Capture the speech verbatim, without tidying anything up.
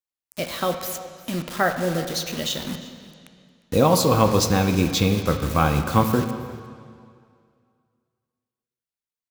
It helps impart religious tradition. They also help us navigate change by providing comfort,